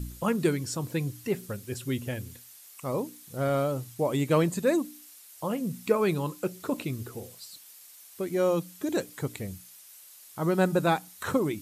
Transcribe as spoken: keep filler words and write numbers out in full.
I'm doing something different this weekend. Oh? Uh, what are you going to do? I'm going on a cooking course. But you're good at cooking. I remember that curry